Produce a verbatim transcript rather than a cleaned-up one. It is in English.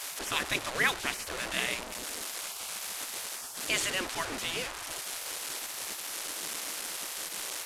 So I think the real question of the day, is it important to you?